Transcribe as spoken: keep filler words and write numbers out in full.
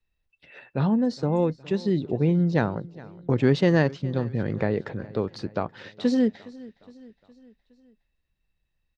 然后那时候就是我跟你讲，我觉得现在听众朋友应该也可能都知道，就是